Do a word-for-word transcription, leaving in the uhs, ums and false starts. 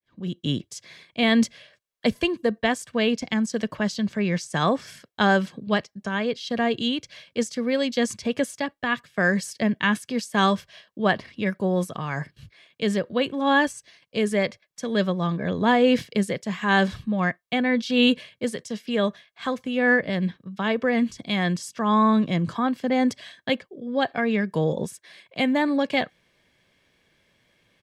we eat. And I think the best way to answer the question for yourself of what diet should I eat is to really just take a step back first and ask yourself what your goals are. Is it weight loss? Is it to live a longer life? Is it to have more energy? Is it to feel healthier and vibrant and strong and confident? Like, what are your goals? And then look at